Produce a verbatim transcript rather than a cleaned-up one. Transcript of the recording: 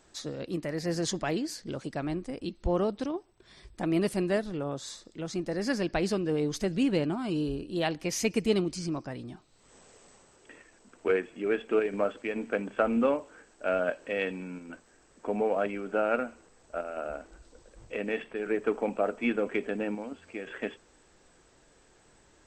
eh, intereses de su país, lógicamente, y por otro, también defender los, los intereses del país donde usted vive, ¿no? Y, y al que sé que tiene muchísimo cariño. Pues yo estoy más bien pensando uh, en cómo ayudar uh, en este reto compartido que tenemos, que es gestionar